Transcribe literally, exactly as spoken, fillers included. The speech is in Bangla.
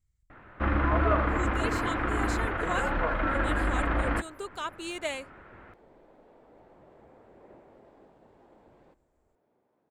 ভূতের সামনে আসার ভয় আমার হাড় পর্যন্ত কাঁপিয়ে দেয়।